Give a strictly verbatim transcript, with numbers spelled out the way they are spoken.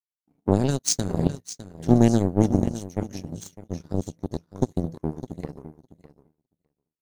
While outside, two men are reading instructions on how to put a cooking crew together.